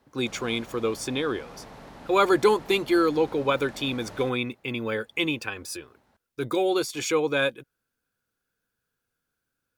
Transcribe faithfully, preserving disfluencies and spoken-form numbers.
trained for those scenarios. However, don't think your local weather team is going anywhere anytime soon. The goal is to show that